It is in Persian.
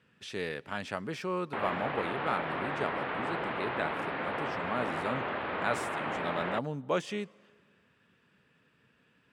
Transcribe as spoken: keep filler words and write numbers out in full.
پنجشنبه شد و ما با یه برنامه جواددوز دیگه در خدمت شما عزیزان هستیم. شنوندمون باشید.